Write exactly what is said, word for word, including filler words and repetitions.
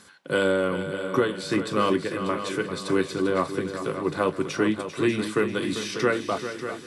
Um, great to see Tonali getting match fitness to Italy. I think that would help a treat. Pleased for him that he's straight back